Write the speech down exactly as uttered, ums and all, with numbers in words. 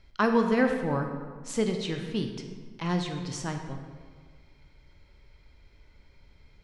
I will therefore sit at your feet as your disciple.